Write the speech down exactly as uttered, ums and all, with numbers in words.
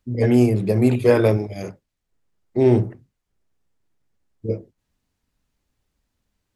جميل جميل فعلا. امم